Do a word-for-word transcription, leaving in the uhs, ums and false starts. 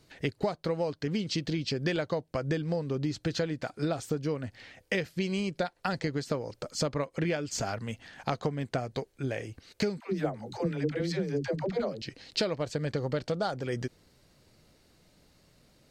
e quattro volte vincitrice della Coppa del Mondo di specialità. La stagione è finita, anche questa volta saprò rialzarmi, ha commentato lei. Concludiamo con le previsioni del tempo per oggi. Cielo parzialmente coperto ad Adelaide,